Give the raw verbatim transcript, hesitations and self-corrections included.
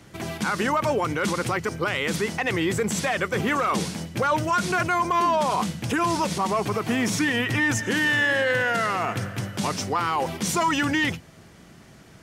Have you ever wondered what it's like to play as the enemies instead of the hero? Well, wonder no more! Kill the Plumber for the P C is here! Much wow, so unique,